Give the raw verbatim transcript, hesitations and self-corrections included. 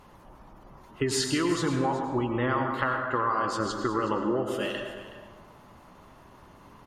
His skills in what we now characterize as guerrilla warfare